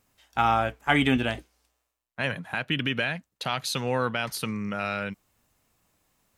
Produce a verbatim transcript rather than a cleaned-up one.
Uh, how are you doing today? Hey, man. Happy to be back. Talk some more about some uh,